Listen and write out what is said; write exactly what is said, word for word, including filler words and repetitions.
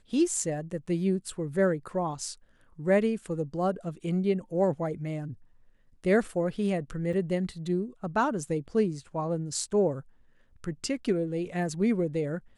He said that the Utes were very cross, ready for the blood of Indian or white man. Therefore he had permitted them to do about as they pleased while in the store, particularly as we were there